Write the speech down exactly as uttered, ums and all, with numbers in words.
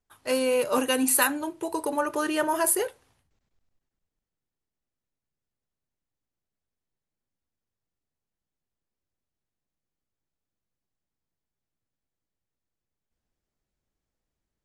eh, organizando un poco cómo lo podríamos hacer.